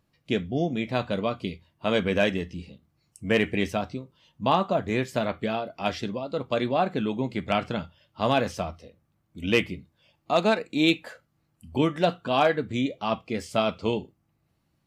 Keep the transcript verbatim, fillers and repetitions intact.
कि मुंह मीठा करवा के हमें विदाई देती है। मेरे प्रिय साथियों, मां का ढेर सारा प्यार, आशीर्वाद और परिवार के लोगों की प्रार्थना हमारे साथ है। लेकिन अगर एक गुड लक कार्ड भी आपके साथ हो